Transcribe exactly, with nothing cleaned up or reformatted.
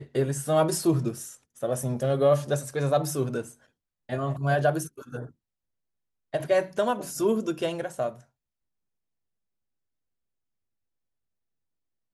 Eles são absurdos, sabe assim? Então eu gosto dessas coisas absurdas. É uma comédia absurda. É porque é tão absurdo que é engraçado.